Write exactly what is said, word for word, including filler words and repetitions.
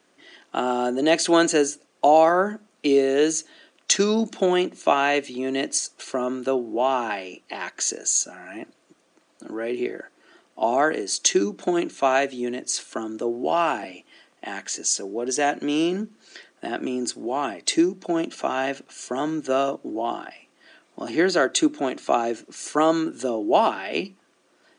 Uh, the next one says r is two point five units from the y-axis. All right, right here. R is two point five units from the y-axis. So what does that mean? That means y, two point five from the y. Well, here's our two point five from the y.